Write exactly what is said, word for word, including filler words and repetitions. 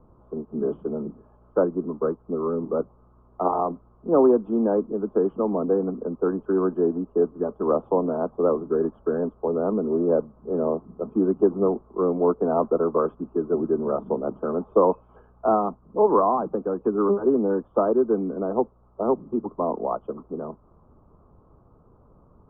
some condition and try to give him a break from the room. But, um, you know, we had Gene Knight Invitational Monday, and, and thirty-three of our J V kids got to wrestle in that, so that was a great experience for them. And we had, you know, a few of the kids in the room working out that are varsity kids that we didn't wrestle in that tournament. So uh, overall, I think our kids are ready and they're excited, and, and I hope I hope people come out and watch them, you know.